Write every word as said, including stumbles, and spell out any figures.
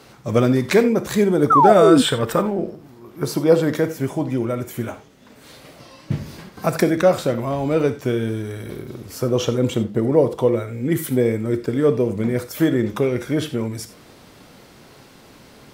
אבל אני כן מתחיל בנקודה שמצאנו, יש סוגיה שנקראת סמיכות גאולה לתפילה. עד כדי כך שהגמרא אומרת סדר שלם של פעולות, כל הנפנה, נויטל יודוב, מניח תפילין, כל רק רישמי ומספר.